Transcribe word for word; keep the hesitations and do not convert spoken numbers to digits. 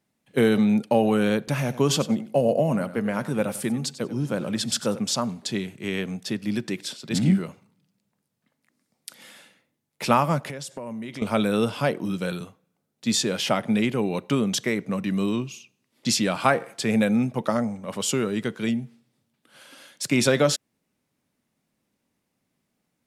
Øhm, og øh, der har jeg gået sådan over årene og bemærket, hvad der findes af udvalg, og ligesom skrevet dem sammen til, øh, til et lille digt, så det skal mm. I høre. Clara, Kasper og Mikkel har lavet hej-udvalget. De ser Sharknado og Dødenskab, når de mødes. De siger hej til hinanden på gangen og forsøger ikke at grine. Skal I så ikke også